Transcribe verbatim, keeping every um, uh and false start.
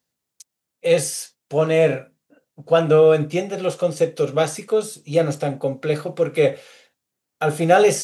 Es poner cuando entiendes los conceptos básicos, ya no es tan complejo, porque al final es